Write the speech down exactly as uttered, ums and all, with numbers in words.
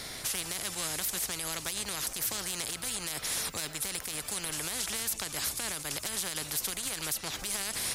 في النائب ورقم ثمانية وأربعين واحتفاظ نائبين، وبذلك يكون المجلس قد احترم الآجال الدستورية المسموح بها